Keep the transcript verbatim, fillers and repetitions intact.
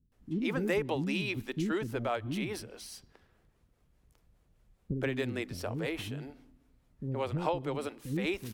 Even they believed the truth about Jesus, but it didn't lead to salvation. It wasn't hope, it wasn't faith